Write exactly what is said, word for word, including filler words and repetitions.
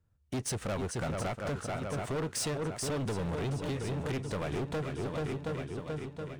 и цифровых контрактах, Форексе, фондовом рынке, криптовалютах.